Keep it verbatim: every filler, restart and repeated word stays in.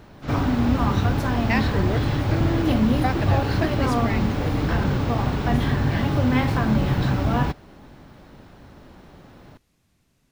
หมอเข้าใจนะคะอย่างที่คุณโอ๊ตเคยลองบอกปัญหาให้คุณแม่ฟังเนี่ยค่ะว่า